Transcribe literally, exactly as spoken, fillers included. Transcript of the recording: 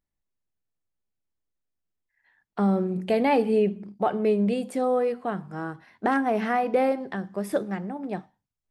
Ờm, cái này thì bọn mình đi chơi khoảng uh, ba ngày hai đêm, à có sự ngắn không nhở?